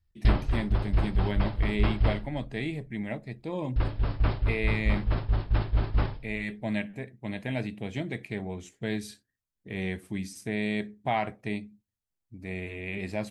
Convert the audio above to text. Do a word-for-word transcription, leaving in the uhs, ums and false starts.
Te entiendo, te entiendo. Bueno, eh, igual como te dije, primero que todo, eh, eh, ponerte, ponerte en la situación de que vos, pues, eh, fuiste parte de esas